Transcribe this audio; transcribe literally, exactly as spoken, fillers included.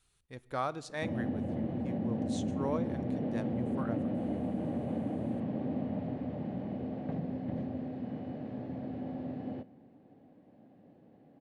If God is angry with you, he will destroy and condemn you forever.